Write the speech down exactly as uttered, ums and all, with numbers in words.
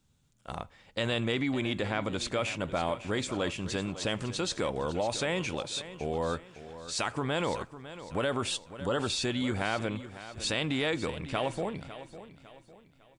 Uh, and then maybe we need to have a discussion about race relations in San Francisco or Los Angeles or Sacramento or whatever, whatever city you have in San Diego in California.